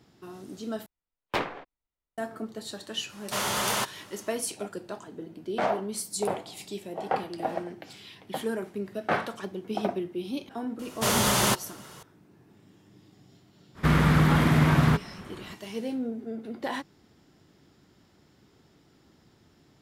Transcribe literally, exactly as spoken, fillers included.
دي ما داكم تشرتشوا هذا السبايسي اوركيد تقعد بالقدي، والميس ديور كيف كيف هذيك الفلورال بينك بيبر تقعد بالبهي بالبهي. امبري اورنج حتى هذا